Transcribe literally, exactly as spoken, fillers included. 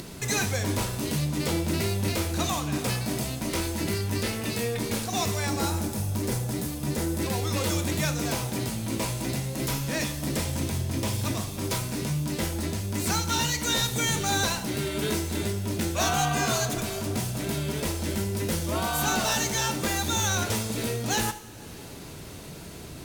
Good, baby. Come on now. Come on, Grandma. Come on, we're going to do it together now. Yeah. Come on. Somebody grab Grandma. Let her do it. Somebody grab Grandma. Let her